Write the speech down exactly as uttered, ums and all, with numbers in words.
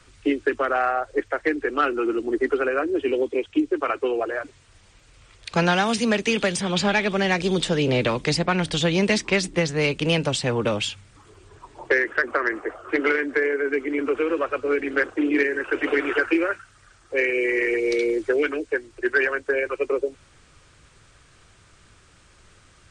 quince para esta gente más los de los municipios aledaños y luego otros quince para todo Baleares. Cuando hablamos de invertir pensamos habrá que poner aquí mucho dinero, que sepan nuestros oyentes que es desde quinientos euros. Exactamente, simplemente desde quinientos euros vas a poder invertir en este tipo de iniciativas, eh, que bueno, que previamente nosotros